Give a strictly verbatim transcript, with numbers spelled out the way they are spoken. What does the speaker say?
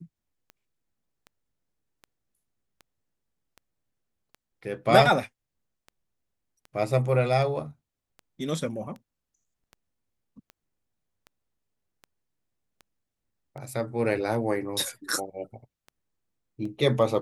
¿Qué pasa? Nada. Pasa por el agua. Y no se moja. Pasa por el agua y no se moja. ¿Y qué pasa